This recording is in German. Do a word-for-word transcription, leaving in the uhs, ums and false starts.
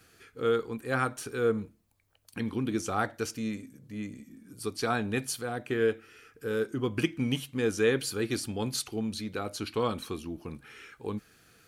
Und er hat ähm, im Grunde gesagt, dass die, die sozialen Netzwerke äh, überblicken nicht mehr selbst, welches Monstrum sie da zu steuern versuchen. Und